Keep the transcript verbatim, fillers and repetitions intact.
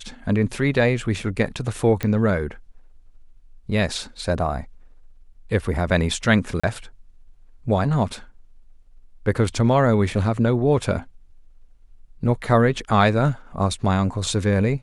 and in three days we shall get to the fork in the road." "Yes," said I, "if we have any strength left." "Why not?" "Because tomorrow we shall have no water." "Nor courage either?" asked my uncle severely.